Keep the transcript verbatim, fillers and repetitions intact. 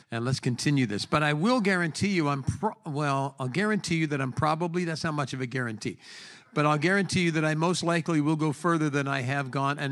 And let's continue this. But I will guarantee you, I'm pro well, I'll guarantee you that I'm probably, that's not much of a guarantee, but I'll guarantee you that I most likely will go further than I have gone. And